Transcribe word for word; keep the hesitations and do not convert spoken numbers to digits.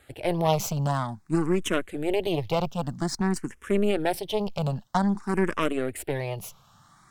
like N Y C Now. You'll reach our community of dedicated listeners with premium messaging and an uncluttered audio experience.